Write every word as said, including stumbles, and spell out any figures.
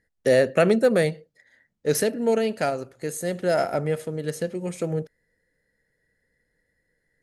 É, para mim também. Eu sempre morei em casa, porque sempre a, a minha família sempre gostou muito